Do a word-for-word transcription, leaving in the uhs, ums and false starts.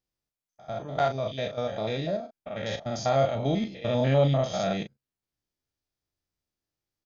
Ha trucat la tieta de Calella perquè es pensava que avui era el meu aniversari.